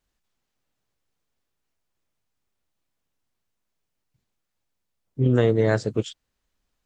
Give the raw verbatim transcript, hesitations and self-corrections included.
नहीं नहीं, ऐसे कुछ